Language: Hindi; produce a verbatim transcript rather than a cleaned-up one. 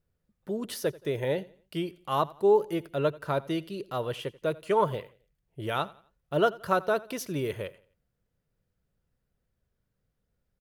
पूछ सकते हैं कि आपको एक अलग खाते की आवश्यकता क्यों है या अलग खाता किस लिए है।